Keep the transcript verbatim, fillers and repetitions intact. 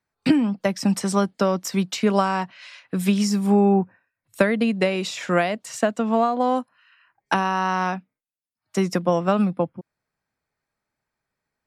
tak som cez leto cvičila výzvu thirty day shred sa to volalo a tedy to bolo veľmi populárne.